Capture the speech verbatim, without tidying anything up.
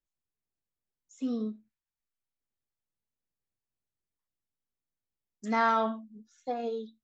Sim. Não, não sei.